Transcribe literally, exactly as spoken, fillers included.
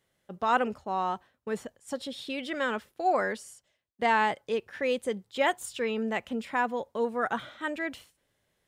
a bottom claw with such a huge amount of force that it creates a jet stream that can travel over one hundred